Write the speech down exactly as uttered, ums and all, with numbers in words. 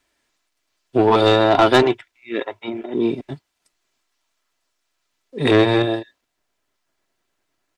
وأغاني كتير قديمة ليه. آه،